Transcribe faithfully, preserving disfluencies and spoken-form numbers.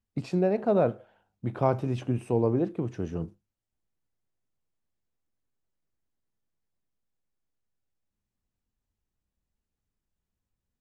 İçinde ne kadar bir katil içgüdüsü olabilir ki bu çocuğun?